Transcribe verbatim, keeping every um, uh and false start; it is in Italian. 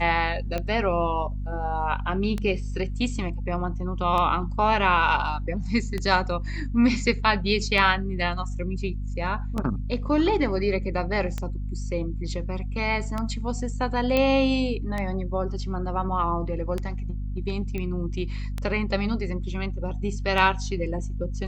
eh, davvero eh, amiche strettissime che abbiamo mantenuto ancora, abbiamo festeggiato un mese fa dieci anni della nostra amicizia Mm. e con lei devo dire che davvero è stato più semplice perché se non ci fosse stata lei, noi ogni volta ci mandavamo audio, alle volte anche di di venti minuti, trenta minuti semplicemente per disperarci della situazione